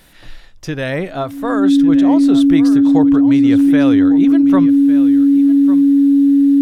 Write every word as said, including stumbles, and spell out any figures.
today. Uh, first, which also speaks to corporate media failure, even from